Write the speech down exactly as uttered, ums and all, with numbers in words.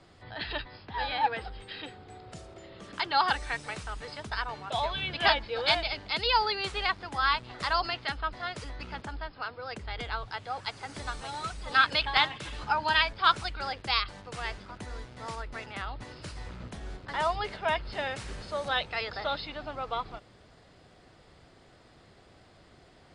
But yeah, anyways. I know how to correct myself, it's just I don't want the to. The only reason because, I do it? And, and, and the only reason as to why I don't make sense sometimes is because sometimes when I'm really excited, I, I don't, I tend to not make, oh, to not make sense. Or when I talk like really fast, but when I talk really slow like right now. I, I only correct her so like, so she doesn't rub off on me.